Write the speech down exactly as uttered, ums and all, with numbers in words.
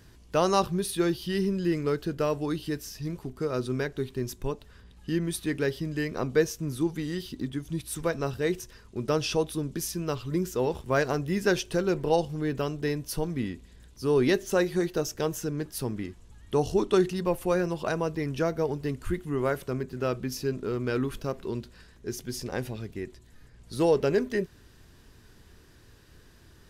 Danach müsst ihr euch hier hinlegen, Leute, da wo ich jetzt hingucke, also merkt euch den Spot. Hier müsst ihr gleich hinlegen, am besten so wie ich, ihr dürft nicht zu weit nach rechts und dann schaut so ein bisschen nach links auch, weil an dieser Stelle brauchen wir dann den Zombie. So, jetzt zeige ich euch das Ganze mit Zombie. Doch holt euch lieber vorher noch einmal den Jugger und den Quick Revive, damit ihr da ein bisschen äh, mehr Luft habt und es ein bisschen einfacher geht. So, dann nimmt den...